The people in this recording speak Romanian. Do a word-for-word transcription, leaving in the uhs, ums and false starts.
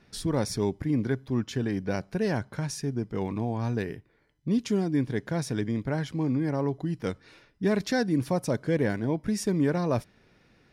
Sura se opri în dreptul celei de-a treia case de pe o nouă alee. Niciuna dintre casele din preajmă nu era locuită, iar cea din fața căreia ne oprisem era la